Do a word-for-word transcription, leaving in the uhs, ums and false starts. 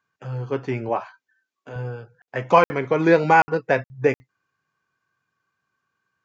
เออ ก็จริงว่ะ เออ ไอ้ก้อยมันก็เรื่องมากตั้งแต่เด็ก